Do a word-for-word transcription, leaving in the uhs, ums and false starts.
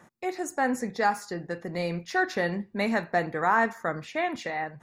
It has been suggested that the name Churchin may have been derived from Shanshan,